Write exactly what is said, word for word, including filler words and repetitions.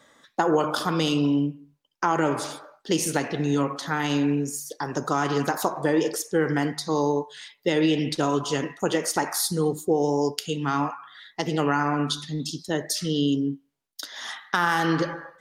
that were coming out of places like the New York Times and the Guardian that felt very experimental, very indulgent. Projects like Snowfall came out, I think, around twenty thirteen. And